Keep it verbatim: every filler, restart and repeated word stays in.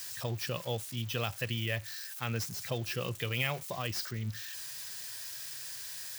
culture of the gelateria, and there's this culture of going out for ice cream.